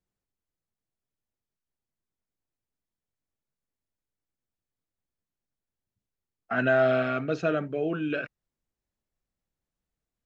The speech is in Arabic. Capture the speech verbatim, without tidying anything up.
انا مثلا بقول